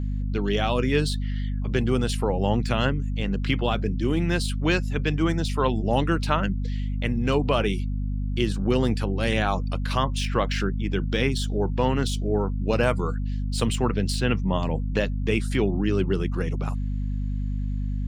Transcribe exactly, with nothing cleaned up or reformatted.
The reality is, I've been doing this for a long time, and the people I've been doing this with have been doing this for a longer time, and nobody is willing to lay out a comp structure, either base or bonus or whatever, some sort of incentive model that they feel really, really great about.